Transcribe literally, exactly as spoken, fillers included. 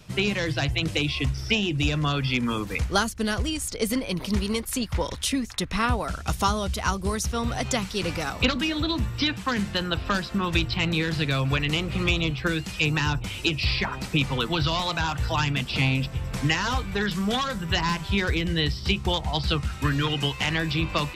theaters, I think they should see the Emoji Movie. Last but not least is an inconvenient sequel, Truth to Power, a follow-up to Al Gore's film a decade ago. It'll be a little different than the first movie ten years ago. When An Inconvenient Truth came out, it shocked people. It was all about climate change. Now there's more of that here in this sequel, also renewable energy focus.